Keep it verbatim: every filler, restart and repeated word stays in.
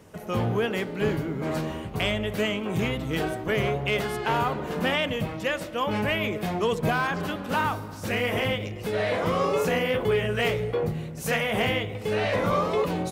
The Willie Blues, anything hit his way is out. Man, it just don't pay those guys to clout. Say hey, say who? Say Willie. Say hey, say who?